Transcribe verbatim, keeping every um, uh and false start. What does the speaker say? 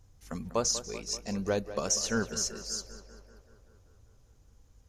from Busways and Redbus services.